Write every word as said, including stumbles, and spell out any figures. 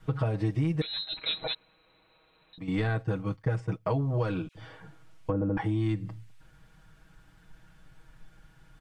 حلقة جديدة بيات البودكاست الأول والوحيد